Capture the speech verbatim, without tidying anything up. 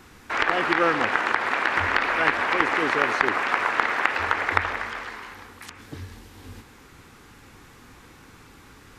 Thank you very much. Thank you. Please, please have a seat.